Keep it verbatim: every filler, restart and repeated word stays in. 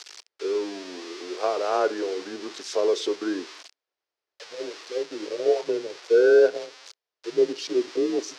É o Harari, um livro que fala sobre a evolução do homem na Terra, como ele chegou a se